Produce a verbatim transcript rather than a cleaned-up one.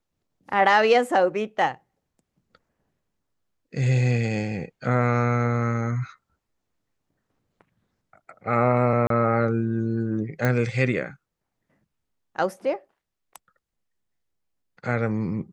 Arabia Saudita. Eh, ah, al- Algeria. Austria. Arm-